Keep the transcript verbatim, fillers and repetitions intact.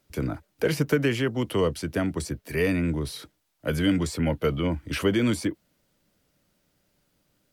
Tarsi ta dėžė būtų apsitempusi treningus, atzvimbusi mopedu, išvadinusi